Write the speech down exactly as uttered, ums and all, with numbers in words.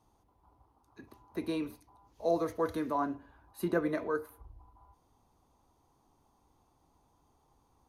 the games, all their sports games on C W Network